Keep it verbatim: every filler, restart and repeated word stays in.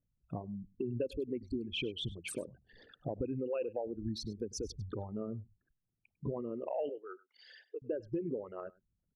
Um, and that's what makes doing the show so much fun. Uh, but in the light of all of the recent events that's been going on, going on all over, that's been going on,